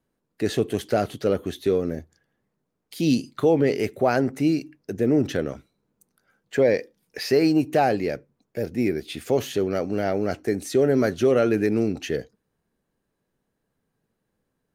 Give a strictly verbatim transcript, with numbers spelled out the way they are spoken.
che sottostà a tutta la questione. Chi, come e quanti denunciano. Cioè, se in Italia, per dire, ci fosse una, una, un'attenzione maggiore alle denunce,